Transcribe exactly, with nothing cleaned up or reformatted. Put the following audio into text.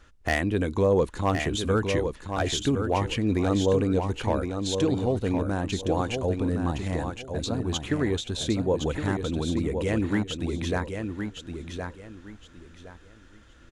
And in a glow of conscious virtue, of conscious I stood virtue, watching the unloading of the cart, still holding the magic watch open in my hand, as I was curious to see what would happen when we again reached the exact